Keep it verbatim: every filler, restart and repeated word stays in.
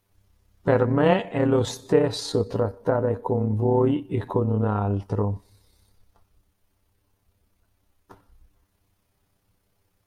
Per me è lo stesso trattare con voi e con un altro.